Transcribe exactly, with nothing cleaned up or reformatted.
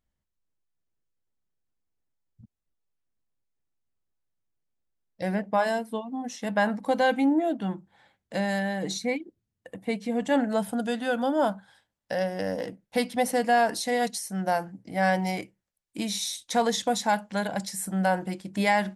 Evet, bayağı zormuş ya. Ben bu kadar bilmiyordum. Ee, şey peki hocam, lafını bölüyorum ama e, peki mesela şey açısından, yani iş çalışma şartları açısından, peki diğer